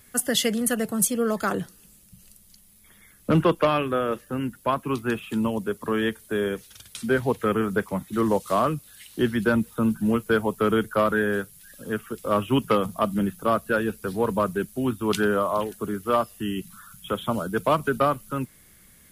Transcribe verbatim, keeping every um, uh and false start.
Asta ședință de Consiliul Local. În total sunt patruzeci și nouă de proiecte de hotărâri de Consiliul Local. Evident, sunt multe hotărâri care ajută administrația, este vorba de puzuri, autorizații și așa mai departe, dar sunt